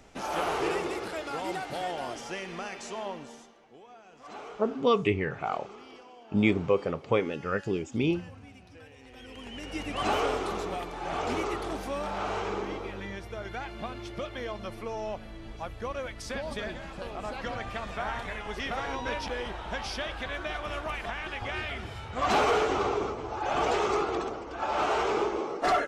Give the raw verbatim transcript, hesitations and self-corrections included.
I'd love to hear how. And you can book an appointment directly with me. That punch put me on the floor. I've got to accept it, and I've got to come back. And it was Ivan Mechny has shaken him there with a right hand again.